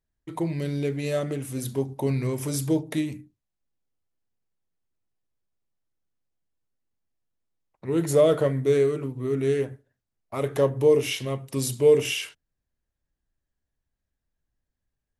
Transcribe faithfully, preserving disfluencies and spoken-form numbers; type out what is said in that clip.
لكم من اللي بيعمل فيسبوك كله فيسبوكي. ويجز اه كان بيقول بيقول ايه؟ اركب بورش ما بتصبرش.